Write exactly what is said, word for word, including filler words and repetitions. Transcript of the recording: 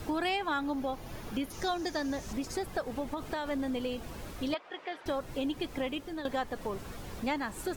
കുറേ വാങ്ങുമ്പോൾ ഡിസ്കൗണ്ട് തന്ന് വിശ്വസ്ത ഉപഭോക്താവെന്ന നിലയിൽ ഇലക്ട്രിക്കൽ സ്റ്റോർ എനിക്ക് ക്രെഡിറ്റ് നൽകാത്തപ്പോൾ ഞാൻ അസ്വസ്ഥ